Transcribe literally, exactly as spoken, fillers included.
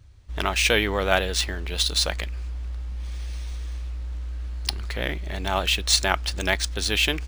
And I'll show you where that is here in just a second. Okay, and now it should snap to the next position.